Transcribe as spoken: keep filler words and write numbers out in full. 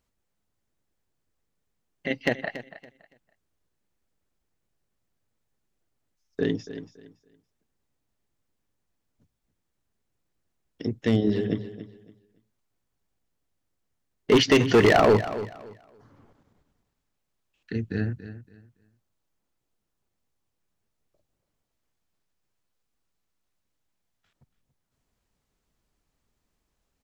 Sei, sei, sei. Entendi. Exterritorial?